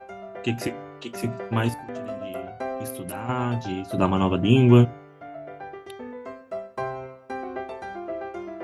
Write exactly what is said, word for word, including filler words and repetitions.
O que, que, você, que, que você mais curte de estudar, de estudar uma nova língua?